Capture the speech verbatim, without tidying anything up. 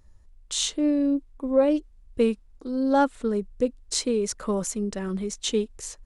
Two great big, lovely big tears coursing down his cheeks.